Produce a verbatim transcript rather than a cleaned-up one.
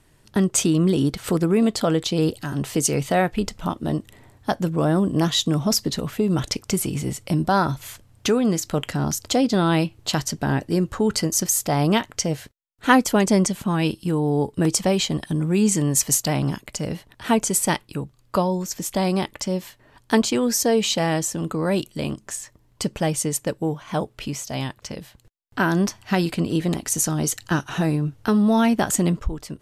and team lead for the Rheumatology and Physiotherapy Department at the Royal National Hospital for Rheumatic Diseases in Bath. During this podcast, Jade and I chat about the importance of staying active, how to identify your motivation and reasons for staying active, how to set your goals for staying active, and she also shares some great links to places that will help you stay active, and how you can even exercise at home and why that's an important